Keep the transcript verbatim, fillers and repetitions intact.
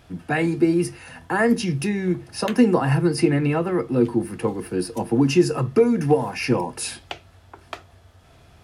babies, and you do something that I haven't seen any other local photographers offer, which is a boudoir shot.